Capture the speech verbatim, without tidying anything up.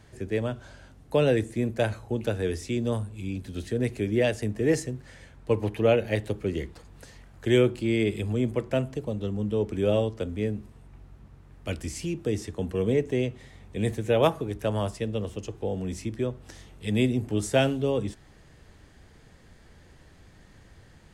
este tema con las distintas juntas de vecinos e instituciones que hoy día se interesen por postular a estos proyectos. Creo que es muy importante cuando el mundo privado también participa y se compromete en este trabajo que estamos haciendo nosotros como municipio, en ir impulsando y